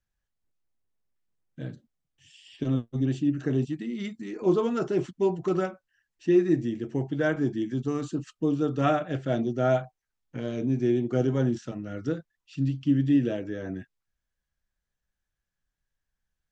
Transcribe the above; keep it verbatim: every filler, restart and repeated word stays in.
Evet. Şenol Güneş iyi bir kaleciydi. İyiydi. O zaman da tabii futbol bu kadar şey de değildi, popüler de değildi. Dolayısıyla futbolcular daha efendi, daha e, ne diyelim gariban insanlardı. Şimdiki gibi değillerdi yani.